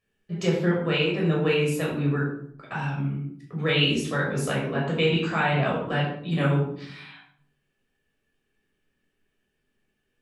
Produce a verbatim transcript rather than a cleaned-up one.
different way than the ways that we were, um, raised, where it was like, "Let the baby cry it out, let" you know